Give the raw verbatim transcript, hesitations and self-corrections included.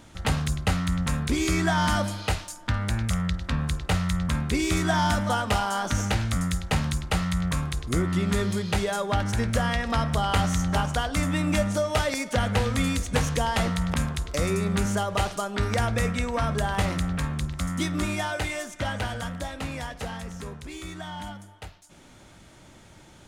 Pilaf, Pilaf Hamas. Working every day, I watch the time I pass. Cause the living gets so white, I go reach the sky. Hey, Mister Batman, me I beg you a blind. Give me a raise, cause a long time me I try. So Pilaf.